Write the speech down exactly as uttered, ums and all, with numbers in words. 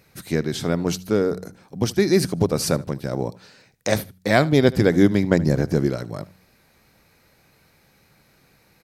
kérdés, hanem most, most nézzük a Bottas szempontjából. Elméletileg ő még megnyerheti a világban.